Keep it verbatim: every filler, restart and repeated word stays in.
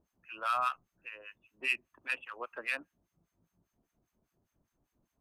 la eh, sideed meesha uga tageen